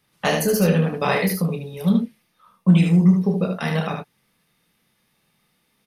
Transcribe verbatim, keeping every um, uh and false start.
Also sollte man beides kombinieren und die Voodoo-Puppe eine